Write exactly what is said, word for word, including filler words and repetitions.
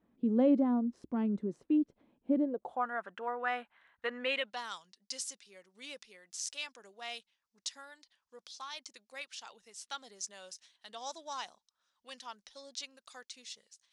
He lay down, sprang to his feet, hid in the corner of a doorway, then made a bound, disappeared, reappeared, scampered away, returned, replied to the grape shot with his thumb at his nose, and all the while went on pillaging the cartouches